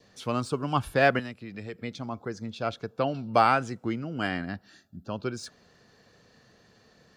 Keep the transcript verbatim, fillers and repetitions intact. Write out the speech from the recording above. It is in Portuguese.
Falando sobre uma febre, né? Que de repente é uma coisa que a gente acha que é tão básico e não é, né? Então todo esse